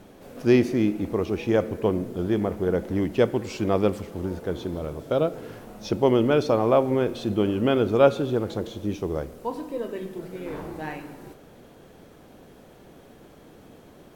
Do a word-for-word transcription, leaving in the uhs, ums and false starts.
Δεήθη η προσοχή από τον Δήμαρχο Ηρακλείου και από τους συναδέλφους που βρήθηκαν σήμερα εδώ πέρα. Τις επόμενες μέρες θα αναλάβουμε συντονισμένες δράσεις για να ξαναξεκινήσει το ΓΔΑΙ. Πόσο καιρό δεν λειτουργεί ο ΓΔΑΙ?